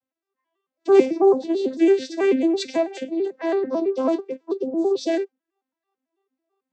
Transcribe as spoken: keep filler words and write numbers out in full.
Three quarters of these tidings captured and untyped with the war set.